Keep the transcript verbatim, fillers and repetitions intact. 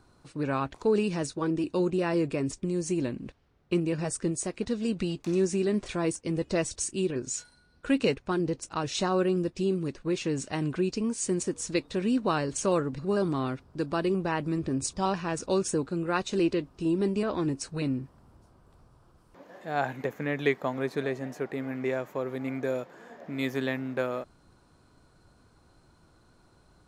Virat Kohli has won the O D I against New Zealand. India has consecutively beat New Zealand thrice in the Tests eras. Cricket pundits are showering the team with wishes and greetings since its victory, while Saurabh Verma, the budding badminton star, has also congratulated Team India on its win. Yeah, definitely congratulations to Team India for winning the New Zealand uh,